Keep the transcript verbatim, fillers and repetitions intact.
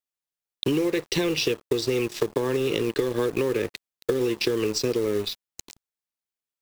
Nordic Township was named for Barney and Gerhard Nordic, early German settlers.